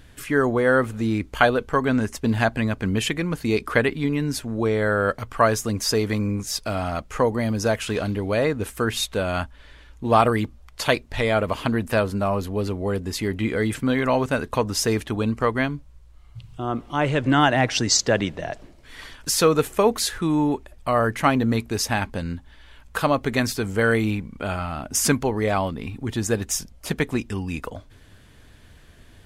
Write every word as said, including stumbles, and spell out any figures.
If you're aware of the pilot program that's been happening up in Michigan with the eight credit unions, where a prize-linked savings uh, program is actually underway, the first uh, lottery-type payout of one hundred thousand dollars was awarded this year. Do you, are you familiar at all with that? It's called the Save to Win program? Um, I have not actually studied that. So the folks who are trying to make this happen come up against a very uh, simple reality, which is that it's typically illegal.